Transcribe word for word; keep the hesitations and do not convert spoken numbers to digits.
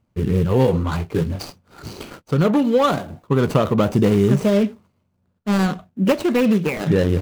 It did. Oh, my goodness. So number one we're going to talk about today is... Okay. Uh, get your baby gear. Yeah, yeah.